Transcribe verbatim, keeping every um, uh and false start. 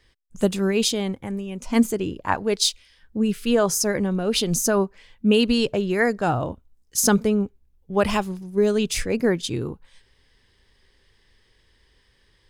the duration and the intensity at which we feel certain emotions. So maybe a year ago, something would have really triggered you.